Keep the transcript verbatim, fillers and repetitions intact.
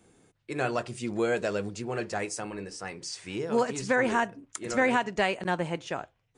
You know, like if you were at that level, do you want to date someone in the same sphere? Well, it's very hard. To, it's very hard to date another headshot.